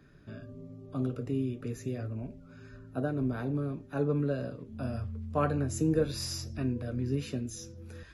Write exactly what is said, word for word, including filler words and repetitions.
அவங்கள பற்றி பேசியே ஆகணும். அதான் நம்ம ஆல்பம் ஆல்பமில் பாடின சிங்கர்ஸ் அண்ட் மியூசிஷியன்ஸ்.